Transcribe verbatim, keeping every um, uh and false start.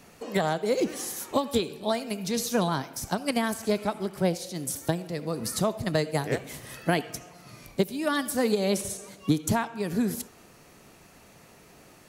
Got it. Okay, Lightning, just relax. I'm going to ask you a couple of questions, find out what he was talking about, Gary. Yeah. Right. If you answer yes, you tap your hoof